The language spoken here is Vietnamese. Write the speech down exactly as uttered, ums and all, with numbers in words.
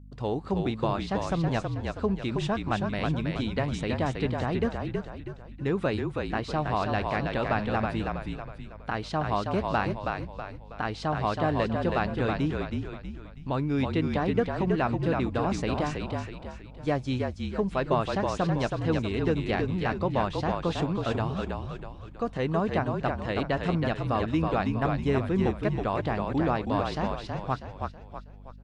thổ không bị bò sát xâm nhập, không kiểm soát mạnh mẽ những gì đang xảy ra trên trái đất. Nếu vậy, tại sao họ lại cản trở bạn làm việc? Tại sao họ ghét bạn? Tại sao họ ra lệnh cho bạn rời đi? Mọi người trên trái đất không làm cho điều đó xảy ra. Gia gì, không phải bò sát xâm nhập theo nghĩa đơn giản là có bò sát có súng ở đó. Có thể nói rằng tập thể đã thâm nhập vào liên đoàn năm G với một cách rõ ràng của loài bò sát, hoặc